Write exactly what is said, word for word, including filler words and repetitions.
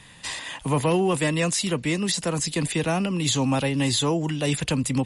Vaovao avy any Antsirabe no isarantsika ny fiarahana amin'izao maraina izao olona efatra amin'ny